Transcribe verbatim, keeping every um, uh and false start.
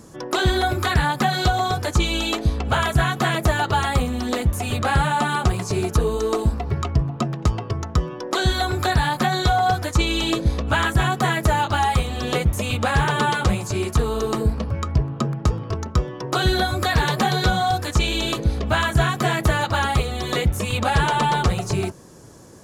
Kullum kana kan lokaci ba za ka taɓa yin latti ba mai ceto. Kullum kana kan lokaci ba za ka taɓa yin latti ba mai ceto. Kullum kana kan lokaci ba za ka taɓa yin latti ba mai ceto.